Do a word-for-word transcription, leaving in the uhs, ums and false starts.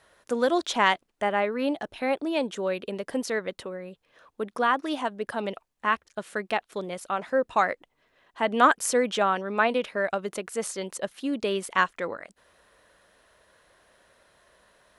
The little chat that Irene apparently enjoyed in the conservatory would gladly have become an act of forgetfulness on her part, had not Sir John reminded her of its existence a few days afterward.